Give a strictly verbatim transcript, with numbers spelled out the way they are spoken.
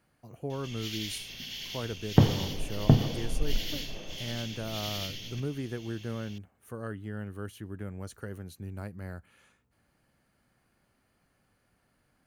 horror movies quite a bit here on the show, obviously. And uh, the movie that we're doing for our year anniversary, we're doing Wes Craven's New Nightmare.